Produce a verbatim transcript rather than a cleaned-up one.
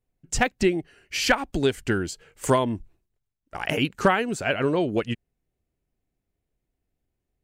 protecting shoplifters from hate crimes. I, I don't know what you